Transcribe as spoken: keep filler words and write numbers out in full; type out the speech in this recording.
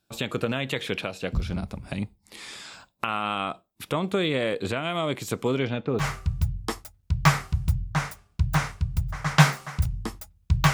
vlastne ako tá najťažšia časť akože na tom, hej. A v tomto je zaujímavé, keď sa pozrieš na toho